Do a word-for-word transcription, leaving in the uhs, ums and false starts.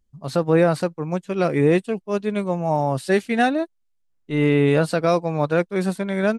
O sea, podía avanzar por muchos lados. Y de hecho el juego tiene como seis finales y han sacado como tres actualizaciones grandes